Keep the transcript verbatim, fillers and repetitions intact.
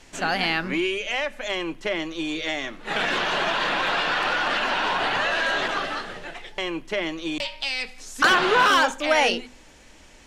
Salham. V F and ten E M. And ten E F. I'm lost, wait.